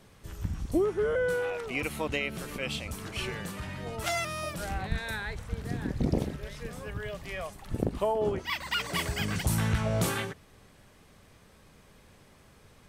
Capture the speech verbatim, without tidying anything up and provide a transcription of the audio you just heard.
Woohoo! Beautiful day for fishing, for sure. Yeah, I see that. This is the real deal. Holy